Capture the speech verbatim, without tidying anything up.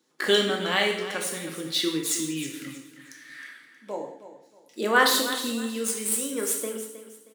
Cana na educação infantil esse livro? Bom, eu acho que Os Vizinhos tem